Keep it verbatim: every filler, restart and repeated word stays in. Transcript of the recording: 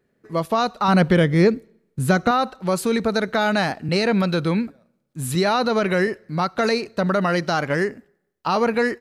வஃபாத் ஆன பிறகு ஜகாத் வசூலிப்பதற்கான நேரம் வந்ததும் ஜியாத் அவர்கள் மக்களை தம்மிடம் அழைத்தார்கள். அவர்கள்